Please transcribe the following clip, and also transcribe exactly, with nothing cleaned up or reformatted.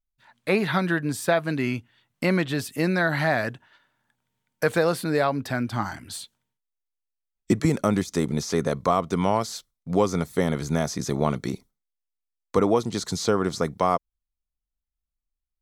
eight hundred seventy images in their head if they listen to the album ten times. It'd be an understatement to say that Bob DeMoss wasn't a fan of As Nasty as They Want to Be. But it wasn't just conservatives like Bob